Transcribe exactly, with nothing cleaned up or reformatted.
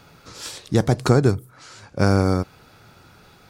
Il n'y a pas de code. Euh,